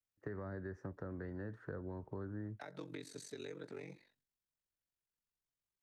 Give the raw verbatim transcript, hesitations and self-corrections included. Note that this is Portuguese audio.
Teve uma redenção também, né? Ele fez alguma coisa e. A do besta, você lembra também?